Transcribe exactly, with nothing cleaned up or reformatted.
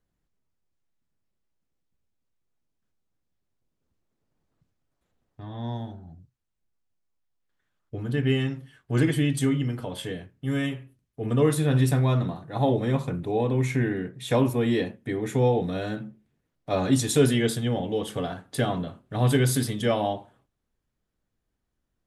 哦，我们这边我这个学期只有一门考试，因为我们都是计算机相关的嘛，然后我们有很多都是小组作业，比如说我们呃一起设计一个神经网络出来这样的，然后这个事情就要